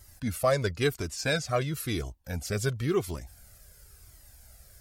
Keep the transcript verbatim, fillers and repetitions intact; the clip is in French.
You find the gift that says how you feel and says it beautifully.